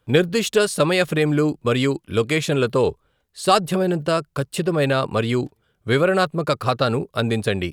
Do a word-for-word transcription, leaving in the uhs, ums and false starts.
నిర్దిష్ట సమయ ఫ్రేమ్లు మరియు లొకేషన్లతో సాధ్యమైనంత ఖచ్చితమైన మరియు వివరణాత్మక ఖాతాను అందించండి.